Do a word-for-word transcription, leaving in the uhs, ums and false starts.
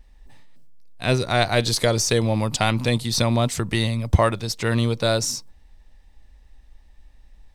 As I, I just got to say one more time, thank you so much for being a part of this journey with us.